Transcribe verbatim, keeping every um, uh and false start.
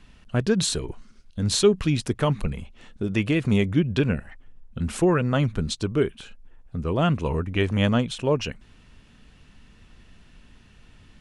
I did so, and so pleased the company that they gave me a good dinner, and four and ninepence to boot, and the landlord gave me a night's lodging.